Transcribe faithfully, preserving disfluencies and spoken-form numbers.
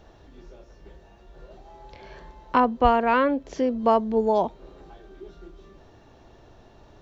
абаранцы бабло